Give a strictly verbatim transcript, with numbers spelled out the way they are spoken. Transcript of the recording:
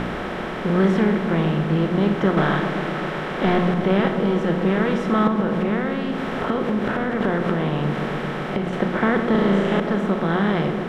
lizard brain, the amygdala. And that is a very small but very potent part of our brain. It's the part that has kept us alive.